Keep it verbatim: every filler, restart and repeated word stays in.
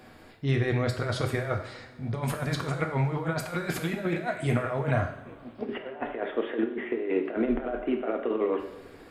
y de nuestra sociedad. Don Francisco Cerro, muy buenas tardes, feliz Navidad y enhorabuena. Muchas gracias, José Luis, eh, también para ti y para todos los